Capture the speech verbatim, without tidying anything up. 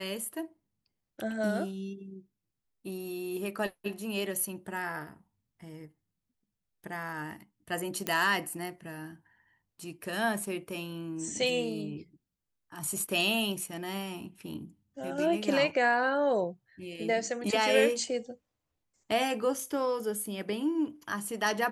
festa Aham. e, e recolhe dinheiro assim para para as entidades, né? Para de câncer, tem Sim. de assistência, né? Enfim, é bem Ai, que legal. legal. Deve E, ser e muito aí divertido. é gostoso, assim, é bem. A cidade